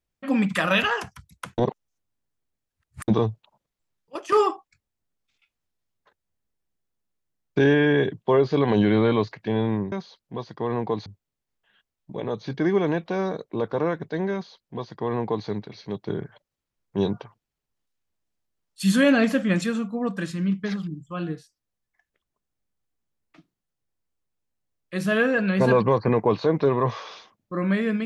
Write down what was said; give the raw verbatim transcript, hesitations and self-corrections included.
con mi carrera? ¿Cuánto? Ocho. Sí, por eso la mayoría de los que tienen vas a acabar en un call center. Bueno, si te digo la neta, la carrera que tengas vas a acabar en un call center, si no te miento. Si soy analista financiero, solo cobro trece mil pesos mensuales. El salario de No analista las vas en un call center, bro. promedio en